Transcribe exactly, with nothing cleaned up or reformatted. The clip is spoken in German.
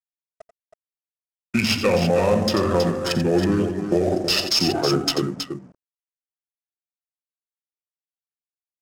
Ich ermahnte Herrn Knolle, Wort zu halten.